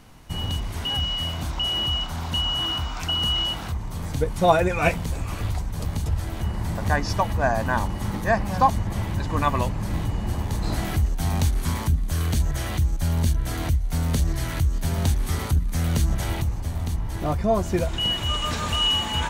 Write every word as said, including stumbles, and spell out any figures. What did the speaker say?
It's a bit tight, isn't it, mate? Okay, stop there now. Yeah, yeah, stop. Let's go and have a look. No, I can't see that.